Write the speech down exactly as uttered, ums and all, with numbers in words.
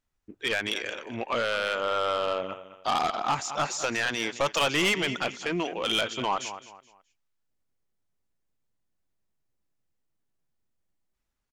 يعني م- آه، أحسن أحسن يعني فترة ليه من ألفين ل ألفين وعشرة.